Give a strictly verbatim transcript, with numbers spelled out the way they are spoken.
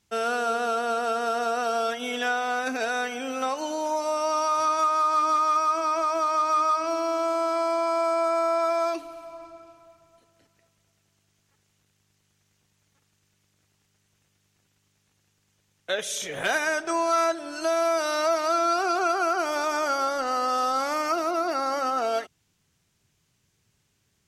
لا إله إلا الله أشهد أن لا